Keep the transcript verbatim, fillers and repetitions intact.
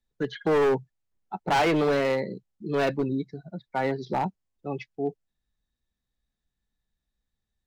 Então, tipo, a praia não é, não é bonita, as praias lá. Então, tipo,